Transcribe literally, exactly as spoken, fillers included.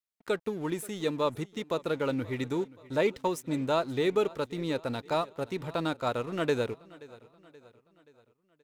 ಅಣೆಕಟ್ಟು ಉಳಿಸಿ ಎಂಬ ಭಿತ್ತಿ ಪತ್ರಗಳನ್ನು ಹಿಡಿದು ಲೈಟ್ ಹೌಸ್ನಿಂದ ಲೇಬರ್ ಪ್ರತಿಮೆಯ ತನಕ ಪ್ರತಿಭಟನಾಕಾರರು ನಡೆದರು.